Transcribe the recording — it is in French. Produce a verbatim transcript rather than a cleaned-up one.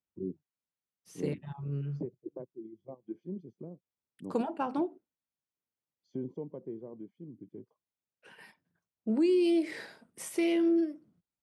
Oui, C'est, oui. hem C'est c'est pas tes genres de films, c'est cela? Non? Comment, pardon? Ce ne sont pas tes genres de films, peut-être? Oui, c'est, mmh